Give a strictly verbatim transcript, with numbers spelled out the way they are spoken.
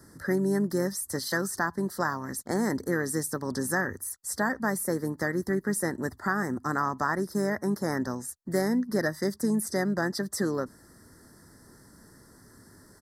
premium gifts to show-stopping flowers, and irresistible desserts. Start by saving thirty-three percent with Prime on all body care and candles. Then get a fifteen-stem bunch of tulips.